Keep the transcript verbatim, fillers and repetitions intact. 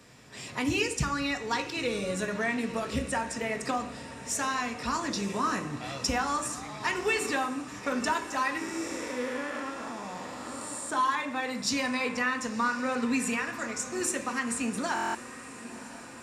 And he is telling it like it is in a brand new book. It's out today. It's called Psychology One, Tales and Wisdom from Duck Dynasty. So I invited G M A down to Monroe, Louisiana for an exclusive behind-the-scenes look.